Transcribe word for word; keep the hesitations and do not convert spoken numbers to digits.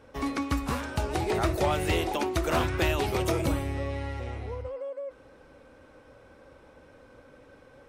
T'as croisé ton grand-père aujourd'hui.